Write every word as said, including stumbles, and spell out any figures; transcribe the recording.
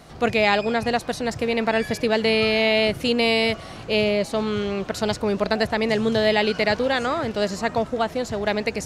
porque algunas de las personas que vienen para el Festival de Cine eh, son personas como importantes también del mundo de la literatura, ¿no? Entonces esa conjugación seguramente que